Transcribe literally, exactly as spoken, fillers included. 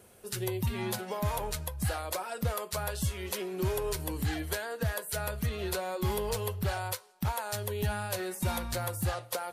Drink do bom, sabadão pra X de novo, vivendo essa vida louca. A minha ressaca só tá